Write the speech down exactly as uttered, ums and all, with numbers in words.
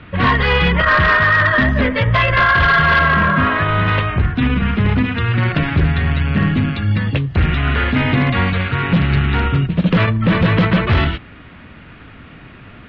Cadena setenta y dos.